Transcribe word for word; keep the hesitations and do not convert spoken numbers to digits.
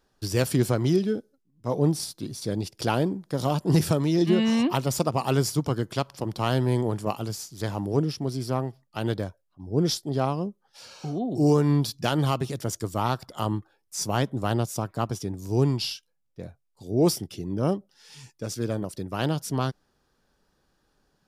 sehr viel Familie bei uns. Die ist ja nicht klein geraten, die Familie. Mhm. Das hat aber alles super geklappt vom Timing und war alles sehr harmonisch, muss ich sagen. Eine der harmonischsten Jahre. Oh. Und dann habe ich etwas gewagt. Am zweiten Weihnachtstag gab es den Wunsch der großen Kinder, dass wir dann auf den Weihnachtsmarkt